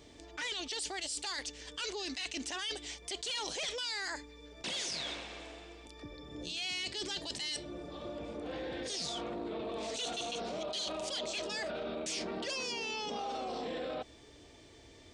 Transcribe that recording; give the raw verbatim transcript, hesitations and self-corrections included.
I know just where to start. I'm going back in time to kill Hitler! Yeah, good luck with that. Eat foot, Hitler!